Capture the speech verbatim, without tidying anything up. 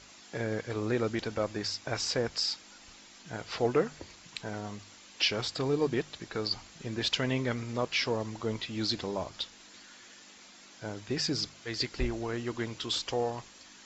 uh, a little bit about this assets uh, folder, um, just a little bit, because in this training I'm not sure I'm going to use it a lot. Uh, this is basically where you're going to store